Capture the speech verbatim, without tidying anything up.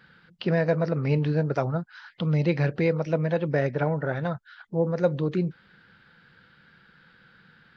कि मैं अगर मतलब मेन रीजन बताऊं ना, तो मेरे घर पे मतलब मेरा जो बैकग्राउंड रहा है ना, वो मतलब दो तीन